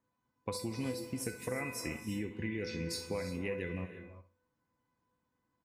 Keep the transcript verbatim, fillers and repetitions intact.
Послужной список Франции и ее приверженность в плане ядерного